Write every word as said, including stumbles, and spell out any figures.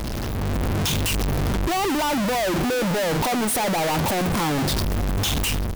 One black boy play ball come inside our compound.